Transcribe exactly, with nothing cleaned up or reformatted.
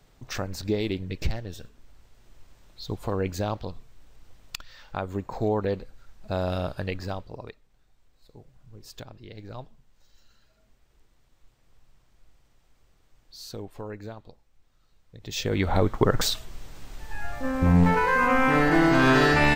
transgating mechanism. So for example, I've recorded uh, an example of it. So we start the example. So for example, I'm going to show you how it works.